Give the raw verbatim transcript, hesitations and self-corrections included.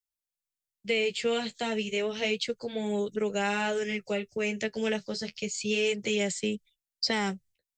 De hecho, hasta videos ha hecho como drogado en el cual cuenta como las cosas que siente y así. O sea,